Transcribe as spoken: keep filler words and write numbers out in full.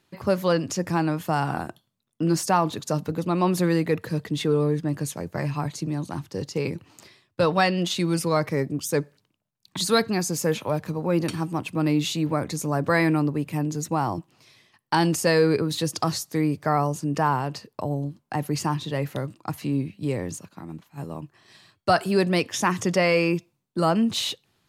equivalent to kind of uh, nostalgic stuff, because my mum's a really good cook and she would always make us like very hearty meals after tea. But when she was working, so she's working as a social worker, but when we didn't have much money, she worked as a librarian on the weekends as well. And so it was just us three girls and dad all every Saturday for a few years. I can't remember for how long. But he would make Saturday lunch